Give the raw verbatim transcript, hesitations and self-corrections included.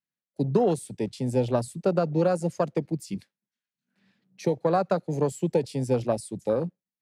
cu două sute cincizeci la sută, dar durează foarte puțin. Ciocolata cu vreo o sută cincizeci la sută